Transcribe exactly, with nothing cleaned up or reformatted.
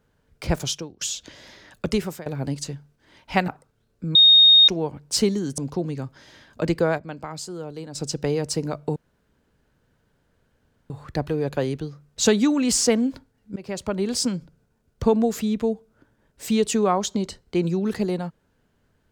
kan forstås. Og det forfalder han ikke til. Han har stor tillid som komiker, og det gør, at man bare sidder og læner sig tilbage og tænker, åh, oh, der blev jeg grebet. Så Julie Send med Kasper Nielsen på Mofibo, fireogtyve afsnit, det er en julekalender.